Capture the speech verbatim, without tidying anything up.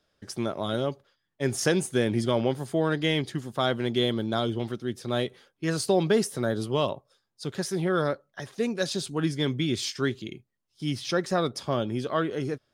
in that lineup. And since then, he's gone one for four in a game, two for five in a game, and now he's one for three tonight. He has a stolen base tonight as well. So Keston Hiura, I think that's just what he's going to be, is streaky. He strikes out a ton. He's already